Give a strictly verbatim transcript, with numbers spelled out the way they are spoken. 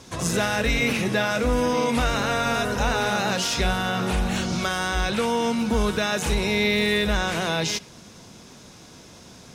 زریح در اومد اشکم، معلوم بود از این اشک